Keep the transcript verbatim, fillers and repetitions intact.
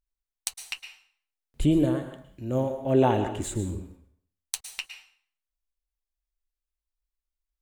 Tina no olal Kisumu.